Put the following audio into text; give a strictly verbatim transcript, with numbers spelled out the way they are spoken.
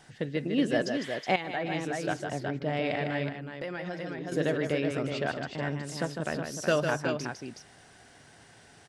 I didn't use it. And I use this stuff every day. And I, and I, and my husband uses it every day on the show. And stuff that I'm so happy to